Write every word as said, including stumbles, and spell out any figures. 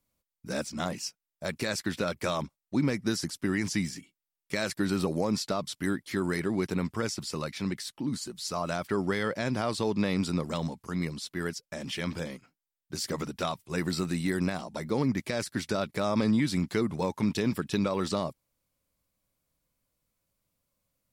That's nice. At Caskers dot com, we make this experience easy. Caskers is a one-stop spirit curator with an impressive selection of exclusive, sought-after, rare, and household names in the realm of premium spirits and champagne. Discover the top flavors of the year now by going to Caskers dot com and using code welcome ten for ten dollars off.